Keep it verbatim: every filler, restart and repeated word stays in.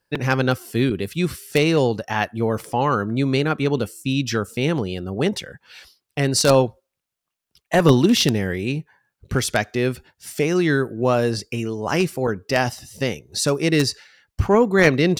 didn't have enough food. If you failed at your farm, you may not be able to feed your family in the winter. And so evolutionary perspective, failure was a life or death thing. So it is programmed into